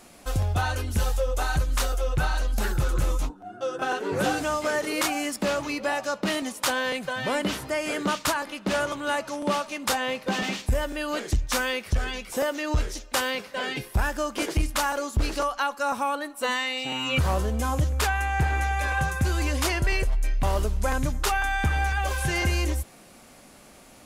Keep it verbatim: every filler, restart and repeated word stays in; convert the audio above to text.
Bottoms up, bottoms up, bottoms up. You know what it is, girl, we back up in this thing. Money stay in my pocket, girl, I'm like a walking bank. Tell me what you drink, tell me what you think. If I go get these bottles, we go alcohol and tank. Calling all the girls, do you hear me? All around the world, city to